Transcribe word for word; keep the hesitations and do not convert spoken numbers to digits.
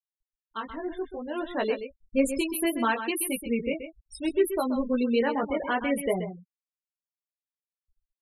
আঠারোশো পনেরো সালে হেস্টিংসের মার্কেট সিক্রিটে স্মৃতিস্তম্ভগুলি মেরামতের আদেশ দেন।